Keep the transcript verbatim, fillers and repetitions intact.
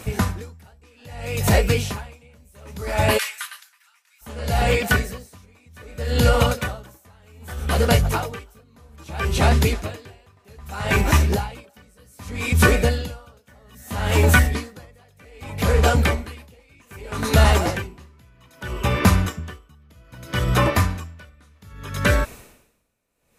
Look at the lights, heavy shining so bright. The life is a street with a lot of signs. On the better way to move, shine people let the time. Life is a street with a lot of signs. You better take her down, complicate your mind.